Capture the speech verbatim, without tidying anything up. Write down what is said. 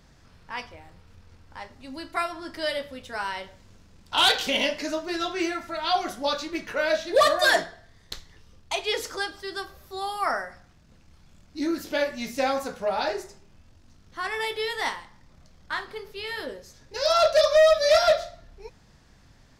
I can. I, we probably could if we tried. I can't, because they'll be, they'll be here for hours watching me crash and What burn. the? I just clipped through the floor. You expect, you sound surprised? How did I do that? I'm confused. No, don't go over the edge!